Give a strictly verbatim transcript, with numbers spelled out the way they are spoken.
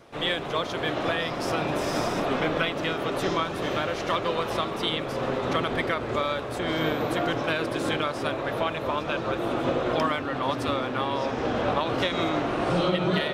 Me and Josh have been playing since, we've been playing together for two months. We've had a struggle with some teams, trying to pick up uh, two, two good players to suit us, and we finally found that with Ora and Renato, and now, now Kim in game.